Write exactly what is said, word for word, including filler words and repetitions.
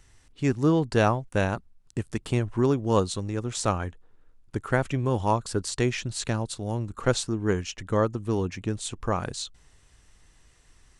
He had little doubt that, if the camp really was on the other side, the crafty Mohawks had stationed scouts along the crest of the ridge to guard the village against surprise.